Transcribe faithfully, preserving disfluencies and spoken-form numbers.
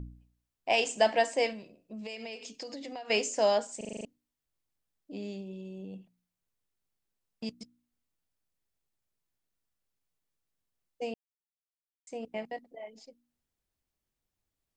É isso, dá pra você ver meio que tudo de uma vez só, assim. E, sim, sim, é verdade.